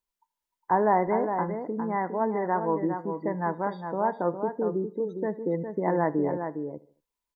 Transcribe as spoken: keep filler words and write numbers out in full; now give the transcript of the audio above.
Hala ere, antzina hegoalderago bizi zen arrastoak aurkitu dituzte zientzialariek.